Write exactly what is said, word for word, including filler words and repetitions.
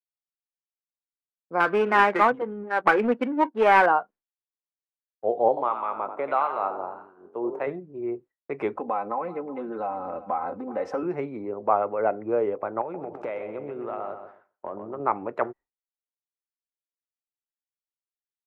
Và vê nine có trên bảy mươi chín quốc gia lận. Ủa, ủa mà mà mà cái đó là là tôi thấy cái kiểu của bà nói giống như là bà đứng đại sứ hay gì, bà bà rành ghê vậy, bà nói một tràng giống như là nó nằm ở trong